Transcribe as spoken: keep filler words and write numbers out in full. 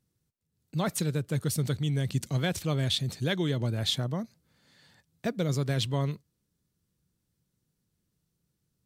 Nagy szeretettel köszöntök mindenkit a Vedd fel a versenyt legújabb adásában. Ebben az adásban